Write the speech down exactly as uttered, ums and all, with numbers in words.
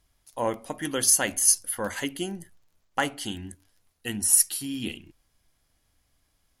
are popular sites for hiking, biking, and skiing.